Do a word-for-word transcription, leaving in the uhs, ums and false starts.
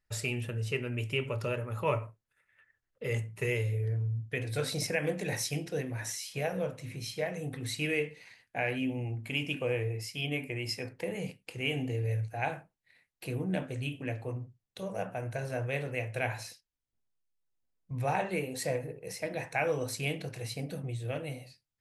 Simpson diciendo en mis tiempos todo era mejor. Este, pero yo sinceramente la siento demasiado artificial. Inclusive hay un crítico de cine que dice, ¿ustedes creen de verdad que una película con toda pantalla verde atrás vale? O sea, se han gastado doscientos trescientos millones